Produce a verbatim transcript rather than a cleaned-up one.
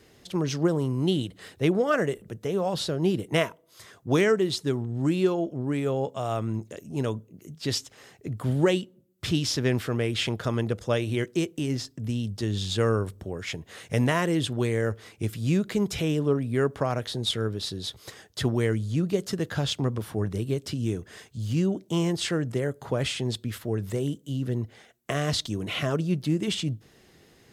customers really need. They wanted it, but they also need it. Now, where does the real, real, um, you know, just great piece of information come into play here? It is the deserve portion. And that is where, if you can tailor your products and services to where you get to the customer before they get to you, you answer their questions before they even ask you. And how do you do this? You